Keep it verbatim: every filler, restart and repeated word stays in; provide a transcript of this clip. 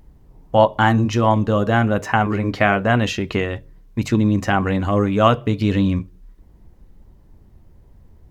با انجام دادن و تمرین کردنشه که میتونیم این تمرین ها رو یاد بگیریم